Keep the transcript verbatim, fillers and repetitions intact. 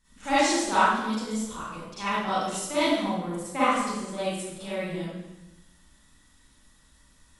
Precious document in his pocket, Tad Butler sped homeward as fast as his legs could carry him.